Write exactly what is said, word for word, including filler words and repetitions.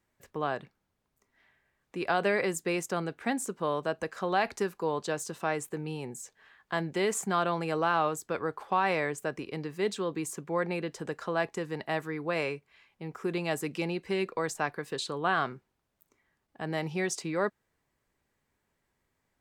with blood. The other is based on the principle that the collective goal justifies the means, and this not only allows but requires that the individual be subordinated to the collective in every way, including as a guinea pig or sacrificial lamb. And then here's to your